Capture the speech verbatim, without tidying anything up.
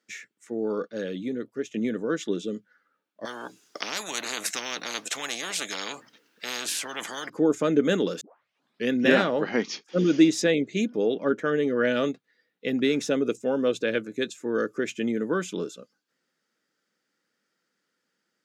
for uh, uni- Christian universalism are, I would have thought of twenty years ago, as sort of hardcore fundamentalists. And now yeah, right. some of these same people are turning around and being some of the foremost advocates for a Christian universalism.